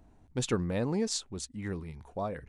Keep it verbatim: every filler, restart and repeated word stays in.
Mister Manlius was eagerly inquired.